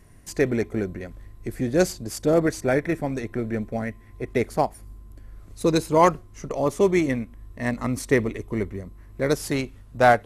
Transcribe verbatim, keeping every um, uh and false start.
stable equilibrium. If you just disturb it slightly from the equilibrium point, it takes off. So this rod should also be in an unstable equilibrium. Let us see that